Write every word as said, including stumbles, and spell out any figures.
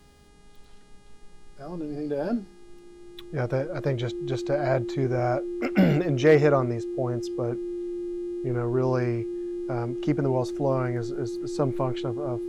Alan, anything to add? Yeah, th I think just, just to add to that, and Jay hit on these points, but you know, really um, keeping the wells flowing is, is some function of, of